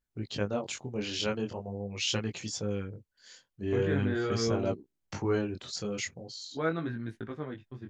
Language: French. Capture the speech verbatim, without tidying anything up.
Le canard, du coup, moi, j'ai jamais vraiment, jamais cuit ça. euh, Mais Ok, mais euh, fait ça à la euh, poêle et tout ça, je pense. ouais, non, mais, mais c'est pas ça ma question, c'est